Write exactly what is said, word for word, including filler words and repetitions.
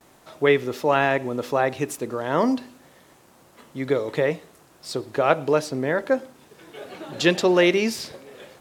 wave the flag. When the flag hits the ground, you go, okay? So God bless America. Gentle ladies,